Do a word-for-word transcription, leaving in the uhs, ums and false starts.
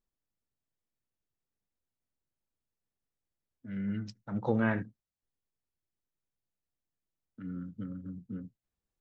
อืมทำโครงงานอืมอืมอืมอืม